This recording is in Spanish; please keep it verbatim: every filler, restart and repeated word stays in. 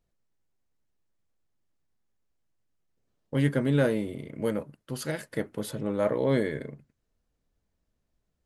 Oye Camila, y bueno, tú sabes que pues a lo largo de,